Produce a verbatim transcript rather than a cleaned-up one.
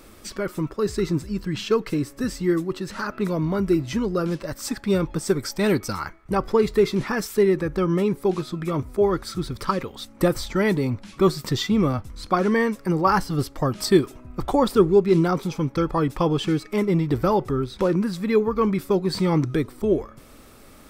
Expect from PlayStation's E three showcase this year, which is happening on Monday, June eleventh at six p m Pacific Standard Time. Now, PlayStation has stated that their main focus will be on four exclusive titles: Death Stranding, Ghost of Tsushima, Spider-Man, and The Last of Us Part two. Of course, there will be announcements from third-party publishers and indie developers, but in this video we're going to be focusing on the big four.